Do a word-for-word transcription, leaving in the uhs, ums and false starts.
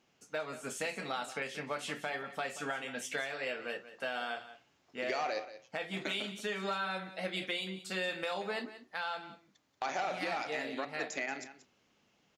That was the second last question. What's your favourite place to run in Australia? But uh, yeah, you got it. Have you been to um, Have you been to Melbourne? Um, I have, yeah. yeah, yeah and run the Tans.